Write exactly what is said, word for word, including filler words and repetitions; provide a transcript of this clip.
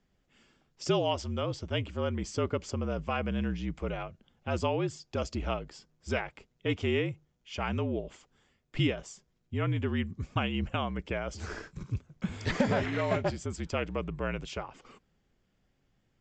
Still awesome though, so thank you for letting me soak up some of that vibe and energy you put out. As always, Dusty hugs. Zach, aka Shine the Wolf. P S. You don't need to read my email on the cast. You don't want to since we talked about the burn at the shop.